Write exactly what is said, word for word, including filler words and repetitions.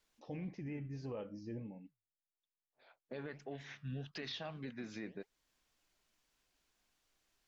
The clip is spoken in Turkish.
Community diye bir dizi vardı. İzledin mi onu? Evet, of, muhteşem bir diziydi.